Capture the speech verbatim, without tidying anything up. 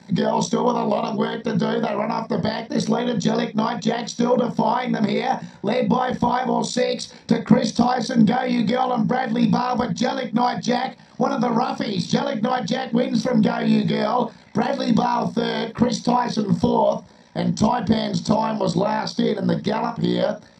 Girls still with a lot of work to do. They run off the back. This lead, Angelic Night Jack still defying them here. Led by five or six to Chris Tyson, Go You Girl and Bradley Bale. But Angelic Night Jack, one of the roughies. Angelic Night Jack wins from Go You Girl. Bradley Bale third, Chris Tyson fourth. And Taipan's time was last in. And the gallop here